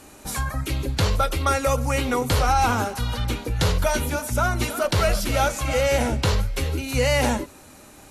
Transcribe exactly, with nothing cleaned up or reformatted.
But my love will no fall, cause your sound is so precious, yeah, yeah.